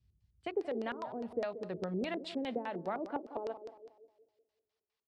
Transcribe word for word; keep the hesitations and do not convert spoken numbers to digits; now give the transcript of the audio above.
Tickets are now on sale for the Bermuda Trinidad World Cup qualifier.